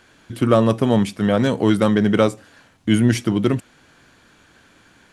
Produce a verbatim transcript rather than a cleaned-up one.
Bir türlü anlatamamıştım yani. O yüzden beni biraz üzmüştü bu durum.